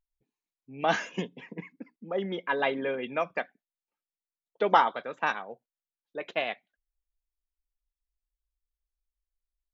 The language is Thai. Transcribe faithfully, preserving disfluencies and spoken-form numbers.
ไม่ ไม่มีอะไรเลยนอกจาก เจ้าบ่าวกับเจ้าสาว และแขก